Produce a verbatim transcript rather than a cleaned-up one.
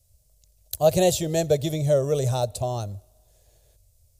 I can actually remember giving her a really hard time.